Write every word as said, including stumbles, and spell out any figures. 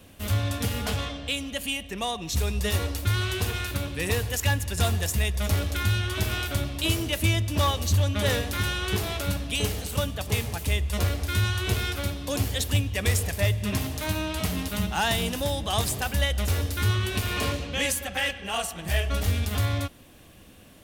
In der vierten Morgenstunde wird es ganz besonders nett. In der vierten Morgenstunde geht es rund auf dem Parkett. Und es springt der Mister Patton einem Ober aufs Tablett. Mister Patton aus Manhattan.